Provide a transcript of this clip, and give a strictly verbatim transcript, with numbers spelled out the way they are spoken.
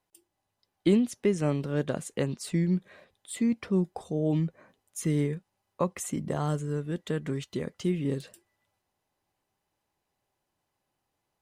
Insbesondere das Enzym Cytochrom-c-Oxidase wird dadurch deaktiviert.